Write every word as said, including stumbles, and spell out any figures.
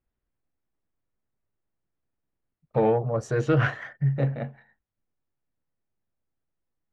¿Cómo es eso?